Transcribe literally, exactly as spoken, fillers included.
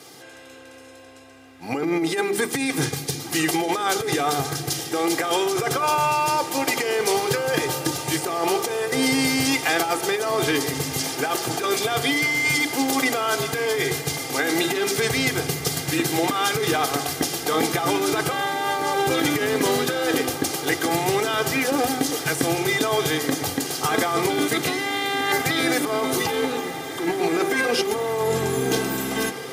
Mâniem fe vive, vive mon maloya, dans chaos accord pour les manger. Si ça mon pays, elle va se mélanger. La foule donne la vie pour l'humanité. Mâniem fe vive, vive mon maloya, dans chaos accord pour les manger. Les communautés, elles sont mélangées. Agarre mon féqui, vive et va fouiller. Comment on a fait dans le chemin.